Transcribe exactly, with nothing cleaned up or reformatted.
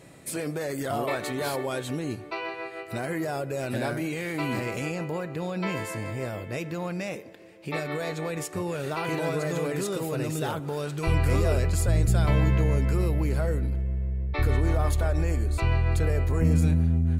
Sitting back, y'all watching, y'all watch me. And I hear y'all down there. And I be hearing you. Hey, and boy doing this, and hell, they doing that. He done graduated school, and lock boys doing good school, and them lock boys doing good. Yeah, at the same time, when we doing good, we hurting. Cause we lost our niggas to that prison.